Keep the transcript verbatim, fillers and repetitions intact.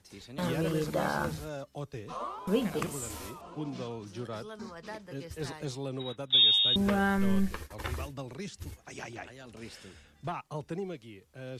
Sí, senyor. I ara, a més a més, és O T. Read this. Un del jurat. És la novetat d'aquest any. És la novetat d'aquest any. El rival del Risto. Ai, ai, ai. El Risto. Va, el tenim aquí.